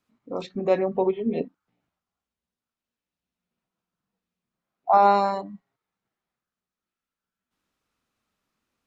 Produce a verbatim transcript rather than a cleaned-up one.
Eu acho que me daria um pouco de medo. Ah,